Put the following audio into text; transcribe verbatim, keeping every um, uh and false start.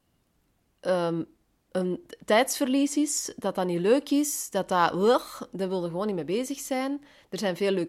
um, een tijdsverlies is, dat dat niet leuk is, dat dat... Uh, daar wil je gewoon niet mee bezig zijn. Er zijn veel leuke